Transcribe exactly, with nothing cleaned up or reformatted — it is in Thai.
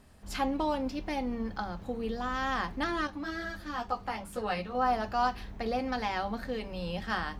ชั้นบนที่เป็นพูลวิลล่าน่ารักมากค่ะตกแต่งสวยด้วยแล้วก็ไปเล่นมาแล้วเมื่อคืนนี้ค่ะ